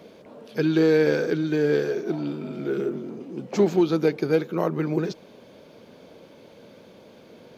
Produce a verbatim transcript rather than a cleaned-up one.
اللي, اللي تشوفوا زاد كذلك نوع بالمناسبة